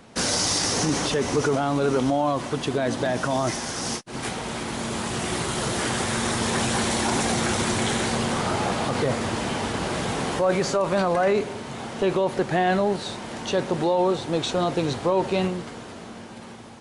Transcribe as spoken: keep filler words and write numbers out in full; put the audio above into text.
Check, look around a little bit more. I'll put you guys back on. Okay. Plug yourself in a light. Take off the panels. Check the blowers. Make sure nothing's broken.